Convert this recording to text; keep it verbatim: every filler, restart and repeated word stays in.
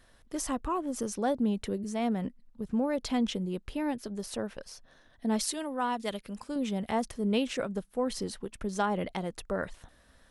This hypothesis led me to examine with more attention the appearance of the surface, and I soon arrived at a conclusion as to the nature of the forces which presided at its birth.